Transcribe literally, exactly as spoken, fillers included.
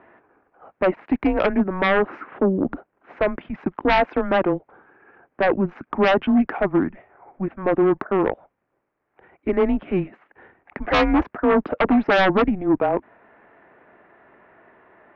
by sticking under the mollusk's fold some piece of glass or metal that was gradually covered with mother of pearl. In any case, comparing this pearl to others I already knew about,